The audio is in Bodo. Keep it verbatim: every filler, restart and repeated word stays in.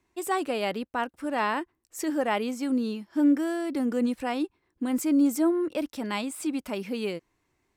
बे जायगायारि पार्कफोरा सोहोरारि जिउनि होंगो दोंगोनिफ्राय मोनसे निजोम एरखेनाय सिबिथाइ होयो।